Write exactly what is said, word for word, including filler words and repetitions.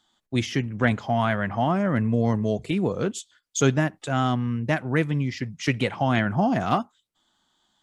we should rank higher and higher and more and more keywords. So that um, that revenue should should get higher and higher.